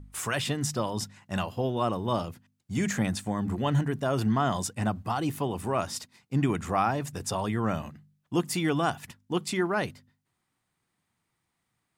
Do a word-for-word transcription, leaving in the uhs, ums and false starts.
Fresh installs and a whole lot of love, you transformed one hundred thousand miles and a body full of rust into a drive that's all your own. Look to your left. Look to your right.